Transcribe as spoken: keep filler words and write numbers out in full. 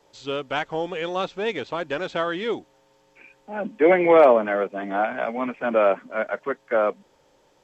Uh, back home in Las Vegas. Hi, Dennis. How are you? I'm doing well and everything. I, I want to send a, a, a quick uh,